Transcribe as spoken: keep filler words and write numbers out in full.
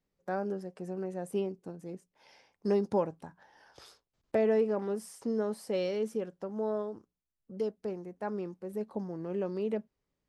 cuando sé que eso no es así, entonces no importa. Pero digamos, no sé, de cierto modo, depende también pues de cómo uno lo mire,